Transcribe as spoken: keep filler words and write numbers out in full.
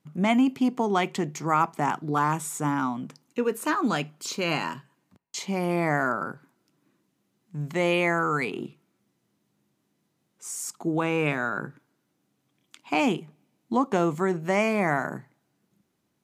Many people like to drop that last sound. It would sound like chair. Chair. Very. Square. Hey, look over there.